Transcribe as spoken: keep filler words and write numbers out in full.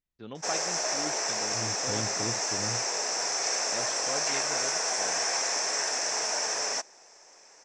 Eu não pago imposto no Brasil, Não só tem imposto, né? é só dinheiro jogado fora.